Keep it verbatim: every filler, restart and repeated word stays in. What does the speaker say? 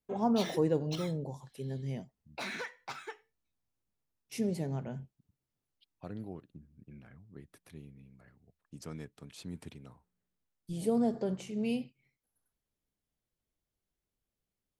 하면 거의 다 운동인 것 같기는 해요. 취미생활은. 다른 거 있, 있나요? 웨이트 트레이닝 말고 이전에 했던 취미들이나. 이전에 했던 취미?